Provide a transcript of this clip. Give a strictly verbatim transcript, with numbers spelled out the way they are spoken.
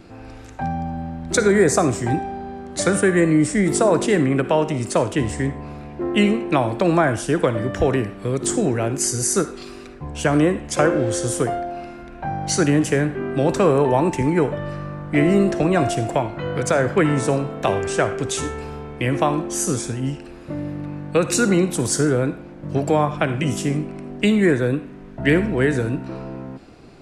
这个月上旬，陈水扁女婿赵建明的胞弟赵建勋因脑动脉血管瘤破裂而猝然辞世，享年才五十岁。四年前，模特儿王庭佑也因同样情况而在会议中倒下不起，年方四十一。而知名主持人胡瓜和沥青、音乐人袁惟仁